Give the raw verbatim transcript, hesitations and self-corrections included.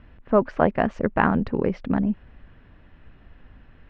Folks like us are bound to waste money.